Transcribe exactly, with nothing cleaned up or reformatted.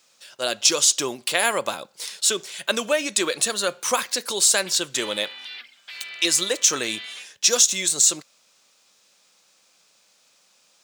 that I just don't care about. So, and the way you do it, in terms of a practical sense of doing it, is literally just using some